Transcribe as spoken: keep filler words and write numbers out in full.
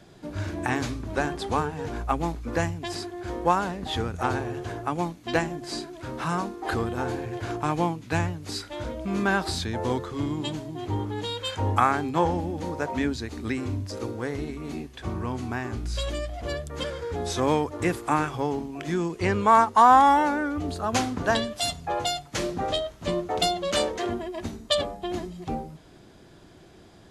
And that's why I won't dance. Why should I? I won't dance. How could I? I won't dance. Merci beaucoup. I know that music leads the way to romance. So if I hold you in my arms, I won't dance.